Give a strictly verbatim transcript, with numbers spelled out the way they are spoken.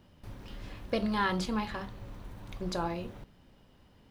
เป็นงานใช่ไหมคะคุณจอย